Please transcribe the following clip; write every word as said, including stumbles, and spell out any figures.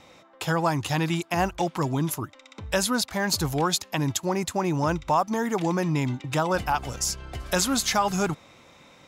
Caroline Kennedy and Oprah Winfrey. Ezra's parents divorced, and in twenty twenty-one, Bob married a woman named Galit Atlas. Ezra's childhood